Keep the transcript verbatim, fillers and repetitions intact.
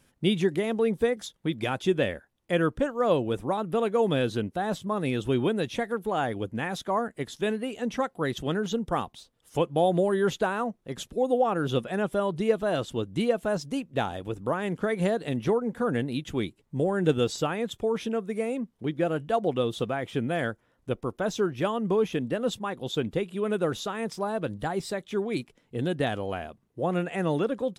Need your gambling fix? We've got you there. Enter Pit Row with Rod Villagomez and Fast Money as we win the checkered flag with NASCAR, Xfinity, and truck race winners and props. Football more your style? Explore the waters of N F L D F S with D F S Deep Dive with Brian Craighead and Jordan Kernan each week. More into the science portion of the game? We've got a double dose of action there. The Professor John Bush and Dennis Michelson take you into their science lab and dissect your week in the data lab. Want an analytical